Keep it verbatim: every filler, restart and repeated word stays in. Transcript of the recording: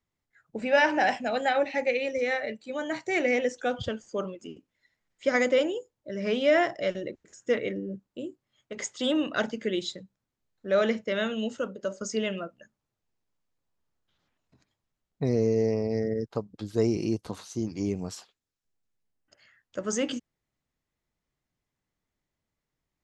وفي بقى احنا احنا قلنا اول حاجه ايه، اللي هي القيمه النحتيه اللي هي السكالبتشر فورم دي. في حاجه تاني اللي هي ال ال ايه extreme articulation، اللي هو الاهتمام المفرط بتفاصيل المبنى. إيه طب زي ايه؟ تفاصيل ايه مثلا؟ تفاصيل